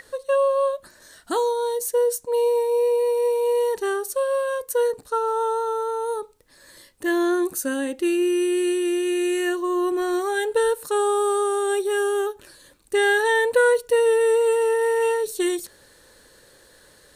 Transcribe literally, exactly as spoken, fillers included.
Ja, es ist mir das Herz entbrannt. Dank sei dir, o mein Befreier, denn durch dich ich